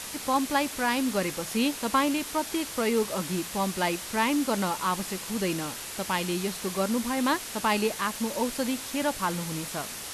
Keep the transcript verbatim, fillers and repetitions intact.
पम्पलाई prime गरेपछि तपाईले प्रत्येक प्रयोग अघि पम्पलाई प्राइम गर्न आवश्यक हुँदैन। तपाईले यस्तो गर्नु भएमा तपाईले आफ्नो औषधि खेर फाल्नु हुनेछ।